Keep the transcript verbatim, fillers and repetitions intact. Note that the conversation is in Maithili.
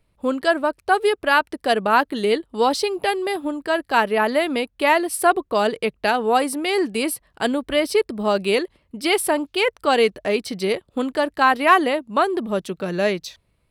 हुनकर वक्तव्य प्राप्त करबाक लेल वाशिंगटनमे हुनकर कार्यालयमे कयल सब कॉल एकटा वॉइसमेल दिस अनुप्रेषित भऽ गेल जे सङ्केत करैत अछि जे हुनकर कार्यालय बन्द भऽ चुकल अछि।